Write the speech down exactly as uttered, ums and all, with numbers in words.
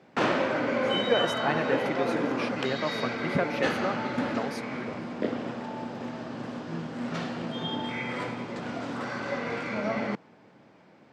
Krüger ist einer der philosophischen Lehrer von Richard Schaeffler und Klaus Müller.